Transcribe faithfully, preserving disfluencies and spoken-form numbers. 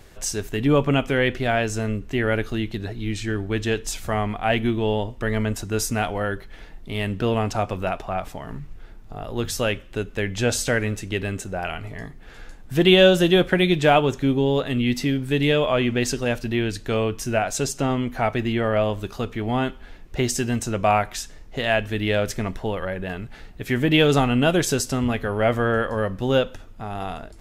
If they do open up their A P Is, then theoretically you could use your widgets from iGoogle, bring them into this network, and build on top of that platform. Uh, it looks like that they're just starting to get into that on here. Videos, they do a pretty good job with Google and YouTube video. All you basically have to do is go to that system, copy the U R L of the clip you want, paste it into the box, hit add video, it's going to pull it right in. If your video is on another system like a Rever or a Blip, uh,